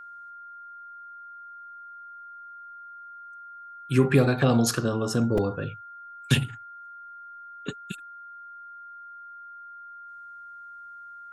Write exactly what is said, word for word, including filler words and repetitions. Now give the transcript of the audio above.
E o pior é que aquela música delas é boa, velho.